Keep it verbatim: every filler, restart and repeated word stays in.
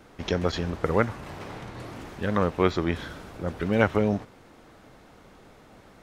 ¿Y qué ando haciendo? Pero bueno, ya no me puedo subir. La primera fue un